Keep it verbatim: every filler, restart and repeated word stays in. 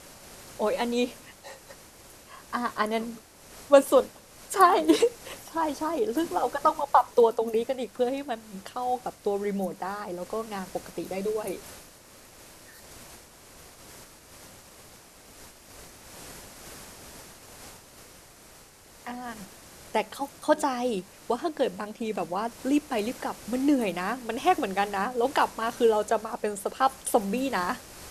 โอ้ยอันนี้อ่ะอันนั้นมันสุดใช่ใช่ใช่ซึ่งเราก็ต้องมาปรับตัวตรงนี้กันอีกเพื่อให้มันเข้ากับตัวรีโมทได้แล้วก็งานปกติได้ด้วยอ่าแต่เข้าเข้าใจว่าถ้าเกิดบางทีแบบว่ารีบไปรีบกลับมันเหนื่อยนะมันแหกเหมือนกันนะแล้วกลับมาคือเราจะมาเป็นสภาพซอมบี้นะ